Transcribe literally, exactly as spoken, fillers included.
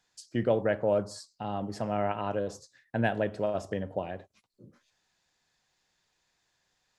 a few gold records um, with some of our artists, and that led to us being acquired.